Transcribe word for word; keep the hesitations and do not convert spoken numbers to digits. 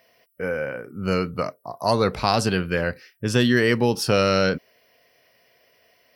uh, the the other positive there is that you're able to